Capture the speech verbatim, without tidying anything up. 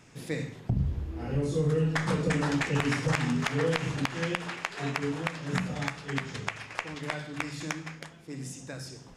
fait. I also heard Tottenham is from Congratulations, félicitations.